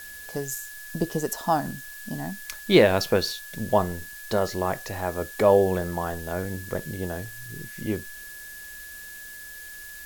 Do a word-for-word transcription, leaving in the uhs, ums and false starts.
because because it's home, you know? Yeah, I suppose one does like to have a goal in mind, though, and when, you know, if you